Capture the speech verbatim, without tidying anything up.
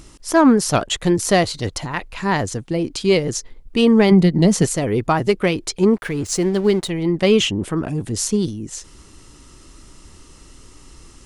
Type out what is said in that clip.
Some such concerted attack has, of late years, been rendered necessary by the great increase in the winter invasion from overseas.